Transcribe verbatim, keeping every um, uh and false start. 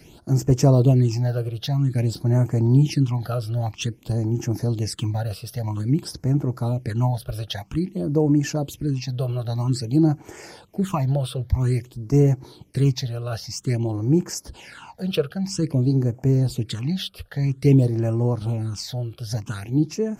în special a doamnei Zineda Greceanu, care spunea că nici într-un caz nu acceptă niciun fel de schimbare a sistemului mixt, pentru că pe nouăsprezece aprilie două mii șaptesprezece domnul Dănuț Sălină, cu faimosul proiect de trecere la sistemul mixt, încercând să-i convingă pe socialiști că temerile lor sunt zadarnice